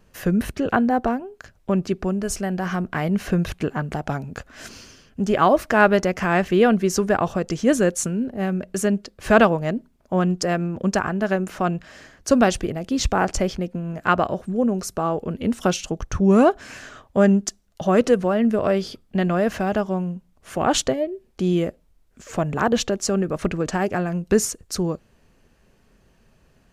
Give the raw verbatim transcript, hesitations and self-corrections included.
Fünftel an der Bank und die Bundesländer haben ein Fünftel an der Bank. Die Aufgabe der KfW und wieso wir auch heute hier sitzen, ähm, sind Förderungen und ähm, unter anderem von zum Beispiel Energiespartechniken, aber auch Wohnungsbau und Infrastruktur. Und heute wollen wir euch eine neue Förderung vorstellen, die von Ladestationen über Photovoltaikanlagen bis zu